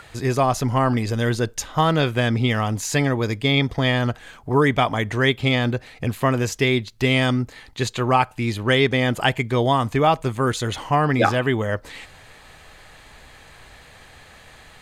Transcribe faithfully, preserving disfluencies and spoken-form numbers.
his awesome harmonies, and there's a ton of them here on Singer with a Game Plan, Worry About My Drake Hand, In Front of the Stage, Damn, Just to Rock These Ray-Bans. I could go on. Throughout the verse, there's harmonies yeah. everywhere.